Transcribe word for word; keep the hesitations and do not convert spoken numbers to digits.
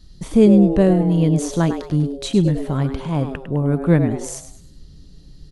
thin, bony and slightly tumefied head wore a grimace.